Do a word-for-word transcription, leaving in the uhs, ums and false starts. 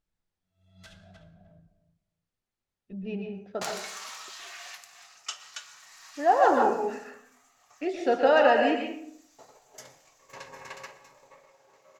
اديني اتفضل. برافو. ايه الشطارة دي؟